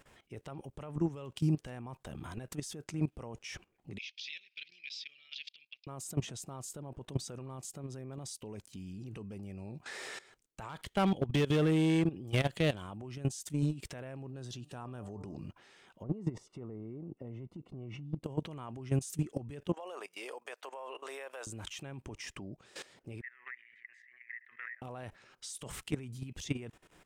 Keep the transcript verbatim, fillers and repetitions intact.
je tam opravdu velkým tématem. Hned vysvětlím proč. Když přijeli první misionáři v tom patnáctém, šestnáctém a potom sedmnáctém zejména století do Beninu, tak tam objevili nějaké náboženství, kterému dnes říkáme vodun. Oni zjistili, že ti kněží tohoto náboženství obětovali lidi, obětovali je ve značném počtu, někdy to byly jedinci, někdy to byly ale stovky lidí při